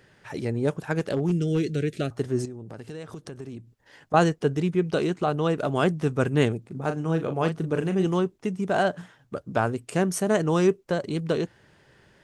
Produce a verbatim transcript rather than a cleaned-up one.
يعني ياخد حاجه تقويه ان هو يقدر يطلع التلفزيون، بعد كده ياخد تدريب، بعد التدريب يبدا يطلع ان هو يبقى معد في برنامج، بعد ان هو يبقى معد في برنامج ان هو يبتدي بقى ب- بعد كام سنه ان هو يبدا يبدا